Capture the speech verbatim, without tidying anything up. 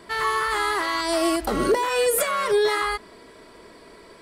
Amazing life.